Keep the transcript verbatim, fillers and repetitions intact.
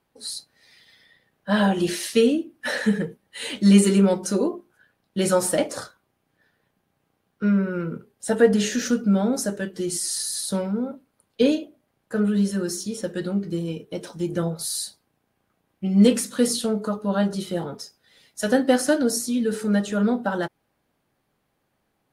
euh, les fées, les élémentaux, les ancêtres. Hum, ça peut être des chuchotements, ça peut être des sons. Et, comme je vous disais aussi, ça peut donc des, être des danses. Une expression corporelle différente. Certaines personnes aussi le font naturellement par la